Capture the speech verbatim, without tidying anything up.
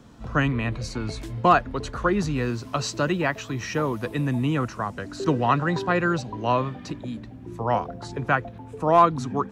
praying mantises. But what's crazy is a study actually showed that in the neotropics, the wandering spiders love to eat frogs. In fact, frogs were